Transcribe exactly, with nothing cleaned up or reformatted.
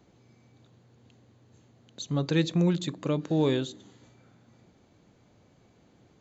смотреть мультик про поезд